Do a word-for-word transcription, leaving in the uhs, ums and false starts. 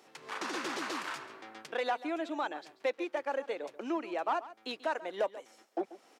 Relaciones Humanas, Pepita Carretero, Nuria Abad y Carmen López.